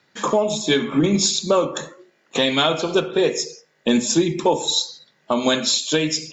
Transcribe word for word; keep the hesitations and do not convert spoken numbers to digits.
quantity of green smoke came out of the pit in three puffs and went straight